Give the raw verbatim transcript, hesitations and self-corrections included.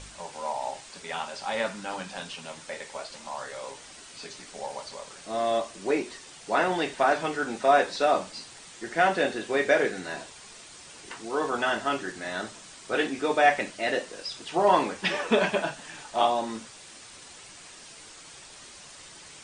overall, to be honest. I have no intention of beta questing Mario sixty-four whatsoever. Uh, wait. Why only five hundred five subs? Your content is way better than that. We're over nine hundred, man. Why didn't you go back and edit this? What's wrong with you? um...